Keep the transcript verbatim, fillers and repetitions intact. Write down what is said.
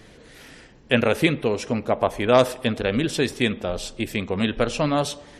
En recintos con capacidad entre mil seiscientas y cinco mil personas,